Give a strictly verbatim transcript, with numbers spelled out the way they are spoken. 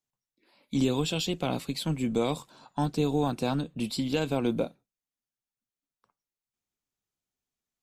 Il est recherché par la friction du bord antéro-interne du tibia vers le bas.